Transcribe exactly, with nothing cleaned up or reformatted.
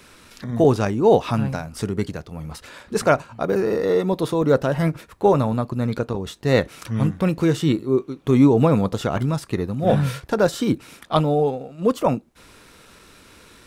功罪を判断するべきだと思います、はい、ですから安倍元総理は大変不幸なお亡くなり方をして本当に悔しいという思いも私はありますけれども、うん、ただしあのもちろん